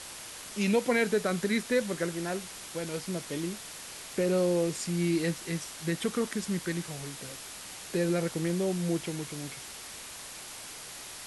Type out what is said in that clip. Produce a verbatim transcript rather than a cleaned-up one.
y no ponerte tan triste, porque al final, bueno, es una peli, pero sí, es, es de hecho creo que es mi peli favorita. Te la recomiendo mucho, mucho, mucho.